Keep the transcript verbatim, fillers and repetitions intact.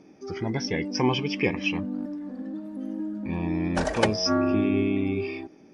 Cóż, no bez jaj. Co może być pierwsze? Yy, polskich...